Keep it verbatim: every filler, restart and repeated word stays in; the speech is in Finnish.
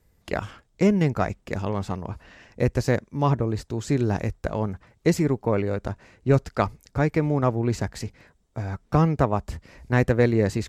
kaikkea, ennen kaikkea haluan sanoa, että se mahdollistuu sillä, että on esirukoilijoita, jotka kaiken muun avun lisäksi kantavat näitä veljejä ja